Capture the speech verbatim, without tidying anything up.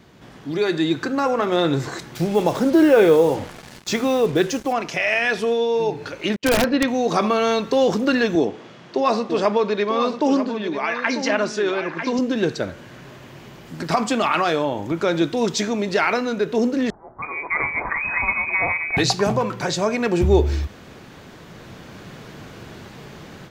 우리가 이제 이게 끝나고 나면 두부 막 흔들려요. 지금 몇 주 동안 계속 음. 일조 해드리고 가면은 또 흔들리고 또 와서 또 잡아드리면 또, 와서 또, 또 흔들리고 아, 이제 알았어요 해놓고 또 흔들렸잖아요. 다음 주는 안 와요. 그러니까 이제 또 지금 이제 알았는데 또 흔들리. 레시피 한번 다시 확인해 보시고